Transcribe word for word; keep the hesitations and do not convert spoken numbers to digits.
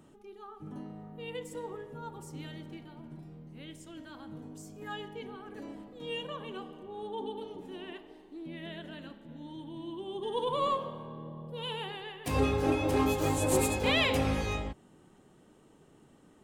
El soldado se al tirar, el soldado se al tirar, hierra el apunte, hierra el apunte. ¡Eh!